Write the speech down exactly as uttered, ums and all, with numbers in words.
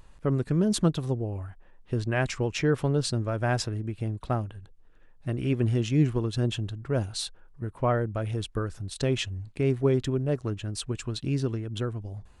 From the commencement of the war, his natural cheerfulness and vivacity became clouded, and even his usual attention to dress, required by his birth and station, gave way to a negligence which was easily observable.